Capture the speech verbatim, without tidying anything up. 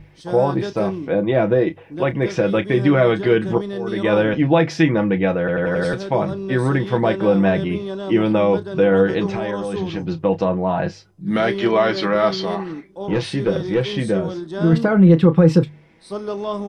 quality stuff. And yeah, they, like Nick said, like they do have a good rapport together. You like seeing them together. It's fun. You're rooting for Michael and Maggie, even though their entire relationship is built on lies. Maggie lies her ass off. Yes, she does. Yes, she does. We're starting to get to a place of